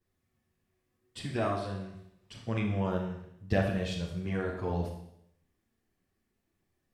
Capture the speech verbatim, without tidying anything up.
two thousand twenty-one definition of miracle